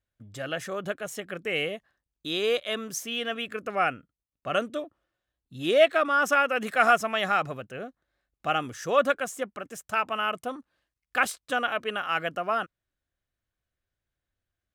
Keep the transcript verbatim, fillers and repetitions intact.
जलशोधकस्य कृते A M C नवीकृतवान्, परन्तु एकमासात् अधिकः समयः अभवत्, परं शोधकस्य प्रतिस्थापनार्थं कश्चन अपि न आगतवान्।